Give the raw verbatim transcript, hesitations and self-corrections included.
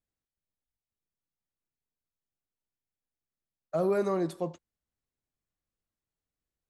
Ah ouais, non, les trois.